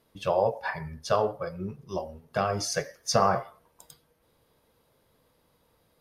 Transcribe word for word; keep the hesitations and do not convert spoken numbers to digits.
咗坪洲永隆街食齋